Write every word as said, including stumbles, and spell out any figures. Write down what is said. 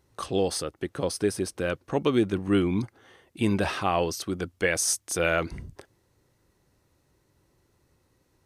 closet, because this is the probably the room in the house with the best uh,